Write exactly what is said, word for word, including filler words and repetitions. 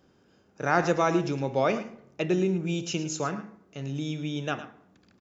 Rajabali Jumabhoy, Adelene Wee Chin Suan and Lee Wee Nam.